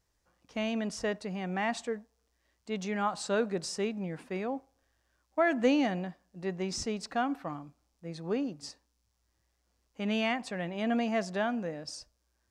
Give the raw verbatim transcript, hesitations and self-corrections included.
came and said to him, Master, did you not sow good seed in your field? Where then did these seeds come from, these weeds? And he answered, An enemy has done this.